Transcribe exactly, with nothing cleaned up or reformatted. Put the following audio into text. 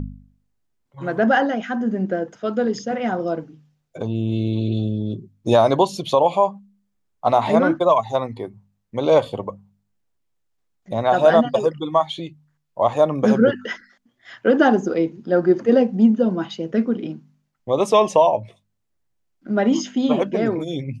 ما ده بقى اللي هيحدد انت تفضل الشرقي على الغربي. ال- يعني بص بصراحة، أنا أحيانا ايوه. كده وأحيانا كده، من الآخر بقى. يعني طب أحيانا انا لو بحب المحشي وأحيانا طب بحب ال- رد رد على سؤالي، لو جبت لك بيتزا ومحشي هتاكل ايه؟ ما ده سؤال صعب. ماليش فيه، بحب جاوب. الاتنين.